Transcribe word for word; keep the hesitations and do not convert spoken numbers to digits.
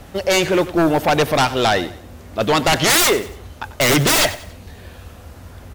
eigenlijk komen van de vraag Lai. Dat want ik hier. Eide.